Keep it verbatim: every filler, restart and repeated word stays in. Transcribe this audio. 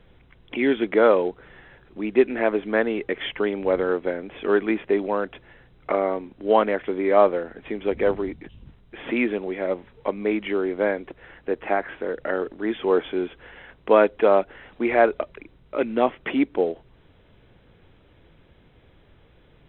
years ago, we didn't have as many extreme weather events, or at least they weren't um, one after the other. It seems like every season we have a major event that taxes our, our resources, but uh, we had enough people